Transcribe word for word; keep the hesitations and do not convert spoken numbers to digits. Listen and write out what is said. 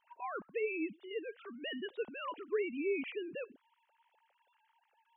are bathed in a tremendous amount of radiation that